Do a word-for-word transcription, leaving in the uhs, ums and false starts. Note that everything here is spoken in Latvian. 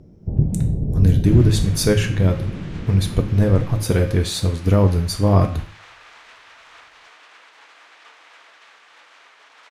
Man ir divdesmit seši gadi, un es pat nevaru atcerēties savas draudzenes vārdu.